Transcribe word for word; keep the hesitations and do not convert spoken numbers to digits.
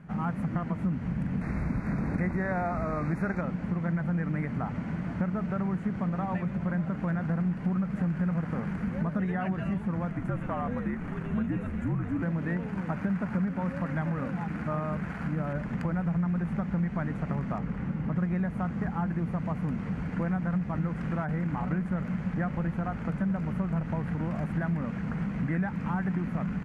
आज सकाळपासून हे जे विसर्ग सुरू करण्याचा निर्णय घेतला. तर तर दरवर्षी पंधरा ऑगस्टपर्यंत कोयना धरण पूर्ण क्षमतेनं भरतं. मात्र यावर्षी सुरुवातीच्याच काळामध्ये म्हणजे जून जुलैमध्ये अत्यंत कमी पाऊस पडल्यामुळं कोयना धरणामध्ये सुद्धा कमी पाणी साठा होता. मात्र गेल्या सात ते आठ दिवसापासून कोयना धरण पाणलोट आहे. महाबळेश्वर या परिसरात प्रचंड मुसळधार पाऊस सुरू असल्यामुळं गेल्या आठ दिवसात